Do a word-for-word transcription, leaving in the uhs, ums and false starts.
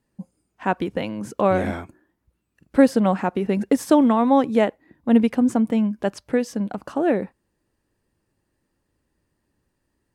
happy things or yeah. personal happy things. It's so normal, yet when it becomes something that's person of color,